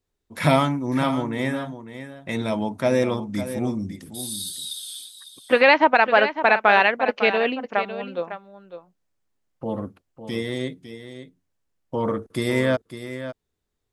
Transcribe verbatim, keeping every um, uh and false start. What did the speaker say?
Colocaban una moneda en la boca de los difuntos. Creo que era esa para, para, para pagar al barquero del inframundo. ¿Por qué? ¿Por qué?